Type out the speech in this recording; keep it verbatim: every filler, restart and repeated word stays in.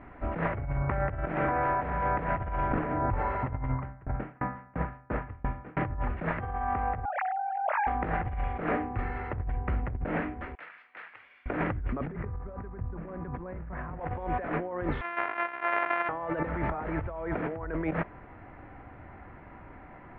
My biggest brother is the one to blame for how I bumped that war and all that everybody's always warning me.